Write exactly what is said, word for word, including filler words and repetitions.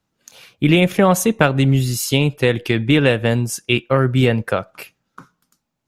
Il est influencé par des musiciens tels que Bill Evans et Herbie Hancock.